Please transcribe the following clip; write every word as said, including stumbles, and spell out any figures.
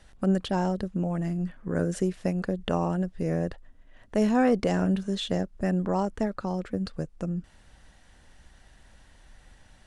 When the child of morning, rosy-fingered dawn, appeared, they hurried down to the ship and brought their cauldrons with them.